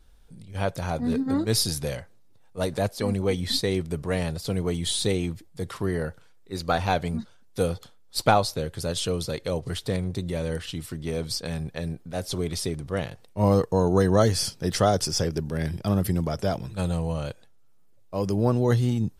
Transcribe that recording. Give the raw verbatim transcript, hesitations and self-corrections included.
you have to have mm-hmm. the, the missus there. Like, that's the only way you save the brand. That's the only way you save the career, is by having the spouse there, because that shows like, oh, we're standing together. She forgives, and and that's the way to save the brand. Or or Ray Rice, they tried to save the brand. I don't know if you know about that one. I know what. Oh, the one where he